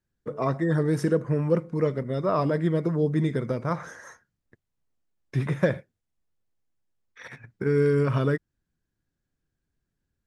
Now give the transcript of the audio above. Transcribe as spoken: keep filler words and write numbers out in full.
आके हमें सिर्फ होमवर्क पूरा करना था, हालांकि मैं तो वो भी नहीं करता था। ठीक है। अ, हालांकि